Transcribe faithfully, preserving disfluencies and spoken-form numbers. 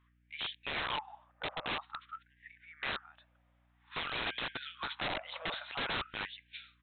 Ich gehe auch davon aus, dass das viel, viel mehr wird. So Leute, was da? Ich muss jetzt leider durch.